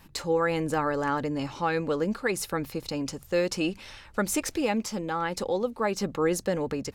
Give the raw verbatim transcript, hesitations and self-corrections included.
Taurians are allowed in their home will increase from fifteen to thirty. From six p m tonight, all of Greater Brisbane will be declared